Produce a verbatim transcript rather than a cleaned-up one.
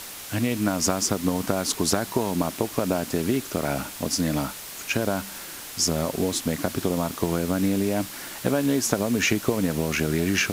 Hneď na zásadnú otázku, za koho ma pokladáte vy, ktorá odznela včera z ôsmej kapitoly Markovho evanjelia, evanjelista veľmi šikovne vložil Ježišov